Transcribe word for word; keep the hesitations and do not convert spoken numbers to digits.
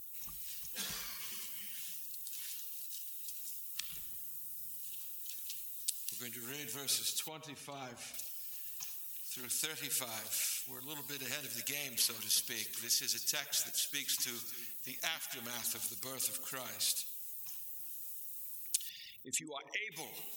We're going to read verses twenty-five through thirty-five. We're a little bit ahead of the game, so to speak. This is a text that speaks to the aftermath of the birth of Christ. If you are able,